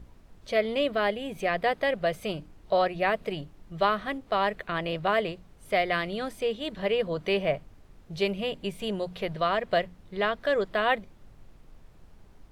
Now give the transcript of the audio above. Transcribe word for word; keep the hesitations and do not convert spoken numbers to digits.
चलने वाली ज़्यादातर बसें और यात्री वाहन पार्क आने वाले सैलानियों से ही भरे होते हैं, जिन्हें इसी मुख्य द्वार पर लाकर उतार